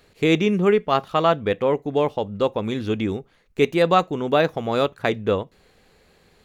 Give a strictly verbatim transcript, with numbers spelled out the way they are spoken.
সেইদিন ধৰি পাঠশালাত বেতৰ কোবৰ শব্দ কমিল যদিও কেতিয়াবা কোনোবাই সময়ত খাদ্য